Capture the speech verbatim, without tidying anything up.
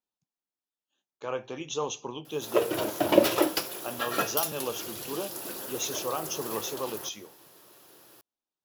Caracteritza els productes de Refinish analitzant-ne l'estructura i assessorant sobre la seva elecció.